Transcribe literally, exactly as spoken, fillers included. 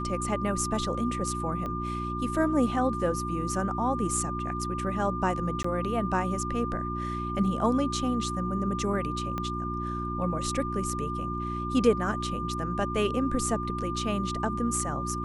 politics had no special interest for him. He firmly held those views on all these subjects which were held by the majority and by his paper, and he only changed them when the majority changed them. Or more strictly speaking, he did not change them, but they imperceptibly changed of themselves